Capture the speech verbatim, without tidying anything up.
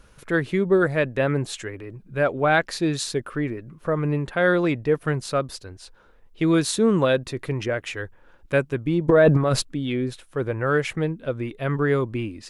After Huber had demonstrated that wax is secreted from an entirely different substance, he was soon led to conjecture that the bee bread must be used for the nourishment of the embryo bees,